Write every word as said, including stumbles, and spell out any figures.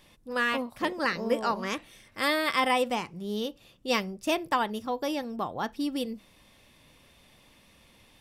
มาข้างหลังนึกออกไหมอ่าอะไรแบบนี้อย่างเช่นตอนนี้เขาก็ยังบอกว่าพี่วิน